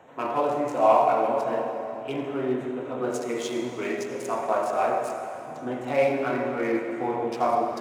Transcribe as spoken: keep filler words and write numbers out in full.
My policies are, I want to improve the publicity of student routes at stoplight sites, to maintain and improve affordable travel